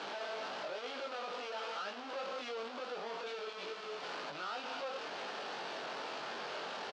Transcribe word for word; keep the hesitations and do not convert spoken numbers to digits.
raid നടത്തിയ അൻപത്തി ഒൻപത് ഹോട്ടലുകളിൽ നാൽപ്പത്